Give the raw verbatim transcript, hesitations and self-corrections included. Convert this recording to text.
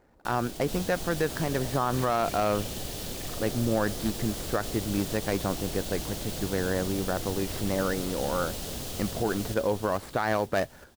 Um, I think that for this kind of genre of, like, more deconstructed music, I don't think it's, like, particularly revolutionary or important to the overall style, but